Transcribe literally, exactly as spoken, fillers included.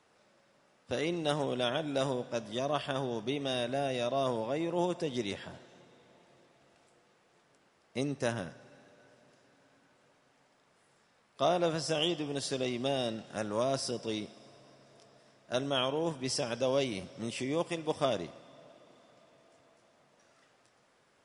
فإنه لعله قد جرحه بما لا يراه غيره تجريحا. انتهى. قال: فسعيد بن سليمان الواسطي المعروف بسعدويه من شيوخ البخاري،